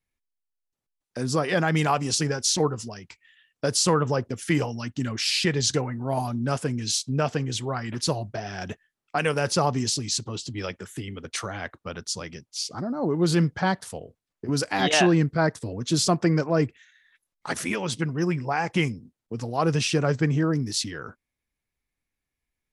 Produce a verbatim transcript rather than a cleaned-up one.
It's like, and I mean, obviously that's sort of like, that's sort of like the feel, like, you know, shit is going wrong. Nothing is, nothing is right. It's all bad. I know that's obviously supposed to be like the theme of the track, but it's like, it's, I don't know. It was impactful. It was actually yeah. impactful, which is something that like, I feel has been really lacking with a lot of the shit I've been hearing this year.